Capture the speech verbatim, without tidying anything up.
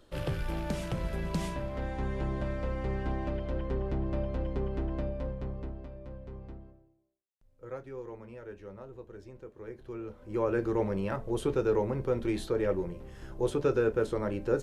Radio România Regional vă prezintă proiectul Eu aleg România, o sută de români pentru istoria lumii. o sută de personalități